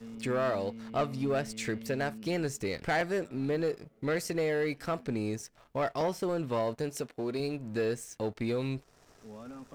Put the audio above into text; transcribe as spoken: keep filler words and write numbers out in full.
withdrawal of U S troops in Afghanistan. Private mercenary companies are also involved in supporting this opium